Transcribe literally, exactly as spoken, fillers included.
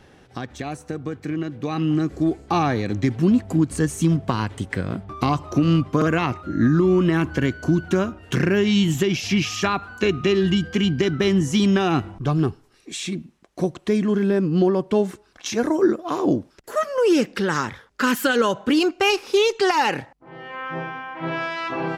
Această bătrână doamnă cu aer de bunicuță simpatică a cumpărat lunea trecută treizeci și șapte de litri de benzină. Doamnă, și cocktailurile Molotov ce rol au? Cum nu e clar? Ca să-l oprim pe Hitler!